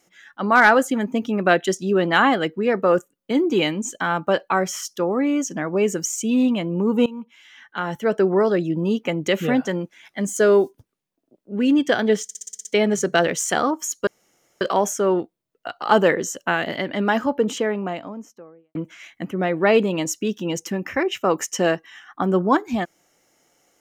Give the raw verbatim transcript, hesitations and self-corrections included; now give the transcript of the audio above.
Amar, I was even thinking about just you and I. Like, we are both Indians, uh, but our stories and our ways of seeing and moving uh, throughout the world are unique and different. Yeah. And and so we need to understand this about ourselves, but, but also others. Uh, and, and my hope in sharing my own story and, and through my writing and speaking is to encourage folks to, on the one hand,